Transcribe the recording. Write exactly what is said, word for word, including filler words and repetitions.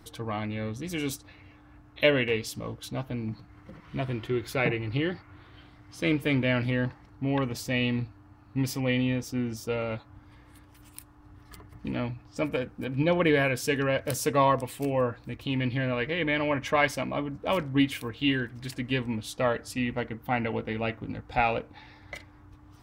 Taranios. These are just everyday smokes. Nothing, nothing too exciting in here. Same thing down here. More of the same. Miscellaneous is, uh, you know, something. If nobody had a cigarette, a cigar before they came in here and they're like, "Hey, man, I want to try something." I would, I would reach for here just to give them a start, see if I could find out what they like with their palate.